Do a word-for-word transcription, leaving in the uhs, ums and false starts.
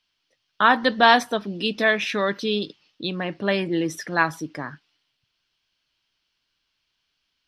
Add the best of Guitar Shorty in my playlist Classica.